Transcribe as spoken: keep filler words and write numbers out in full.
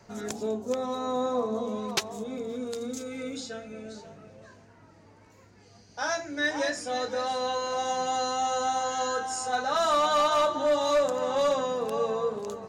عمه سادات سلام